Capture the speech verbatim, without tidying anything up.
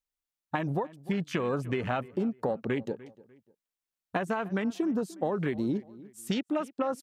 and what features they have incorporated. As I have mentioned this already, C plus plus